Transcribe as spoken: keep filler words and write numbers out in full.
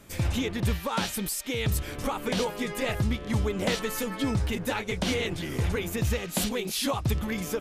Here to devise some scams, profit off your death, meet you in heaven so you can die again. Razor's edge swing, sharp degrees of